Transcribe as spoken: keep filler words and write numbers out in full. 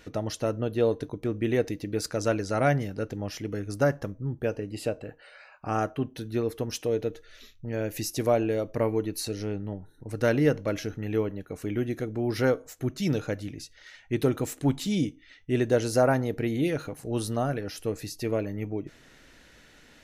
Потому что одно дело, ты купил билеты и тебе сказали заранее, да, ты можешь либо их сдать, там, ну, пятое, десятое. А тут дело в том, что этот фестиваль проводится же, ну, вдали от больших миллионников, и люди как бы уже в пути находились. И только в пути или даже заранее приехав, узнали, что фестиваля не будет.